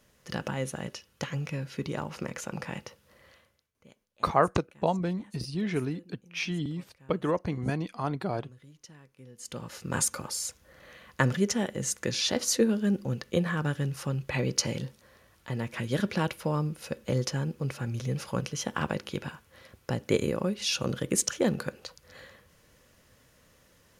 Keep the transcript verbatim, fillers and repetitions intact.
ihr dabei seid. Danke für die Aufmerksamkeit. Carpet bombing is usually achieved by dropping many unguided. Amrita Gilsdorf-Maskos. Amrita ist Geschäftsführerin und Inhaberin von Perrytail, einer Karriereplattform für eltern- und familienfreundliche Arbeitgeber, bei der ihr euch schon registrieren könnt.